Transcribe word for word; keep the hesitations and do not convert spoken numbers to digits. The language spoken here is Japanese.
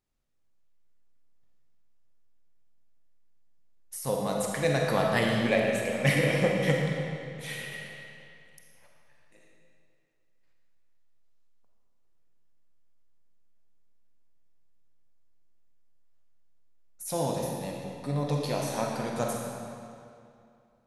そう、まあ作れなくはないぐらいですけどね。そうですね。僕の時はサークル活動。